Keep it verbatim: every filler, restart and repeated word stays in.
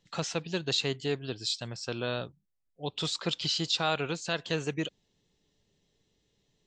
kasabilir de şey diyebiliriz işte mesela otuz kırk kişiyi çağırırız. Herkes de bir